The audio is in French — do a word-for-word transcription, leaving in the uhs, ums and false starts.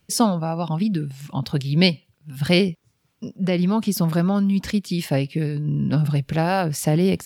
Ça, on va avoir envie de, entre guillemets, vrais, d'aliments qui sont vraiment nutritifs, avec un vrai plat salé, et